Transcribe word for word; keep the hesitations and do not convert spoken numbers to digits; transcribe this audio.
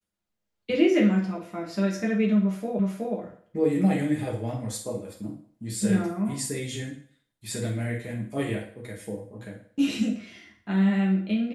It is in my top five, so it's gonna be number four. Number four. Well, you know, you only have one more spot left, no? You said No. East Asian, you said American. Oh, yeah, okay, four, okay. um, Indian